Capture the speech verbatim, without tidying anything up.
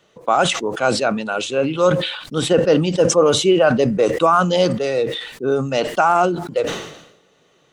faci cu ocazia amenajărilor, nu se permite folosirea de betoane, de metal, de